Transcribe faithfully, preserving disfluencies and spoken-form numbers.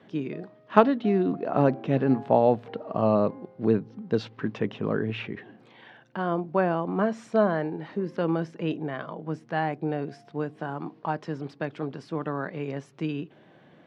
you. How did you uh, get involved uh, with this particular issue? Um, well, my son, who's almost eight now, was diagnosed with um, autism spectrum disorder, or A S D.